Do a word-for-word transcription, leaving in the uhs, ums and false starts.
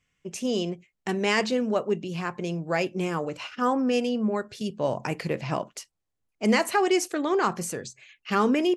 nineteen, imagine what would be happening right now with how many more people I could have helped. And that's how it is for loan officers. How many